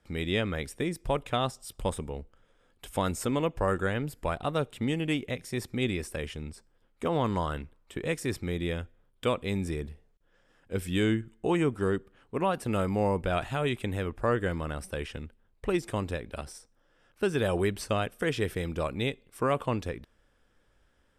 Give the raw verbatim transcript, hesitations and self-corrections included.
Media makes these podcasts possible. To find similar programs by other community access media stations, go online to access media dot n z. If you or your group would like to know more about how you can have a program on our station, please contact us. Visit our website fresh f m dot net for our contact.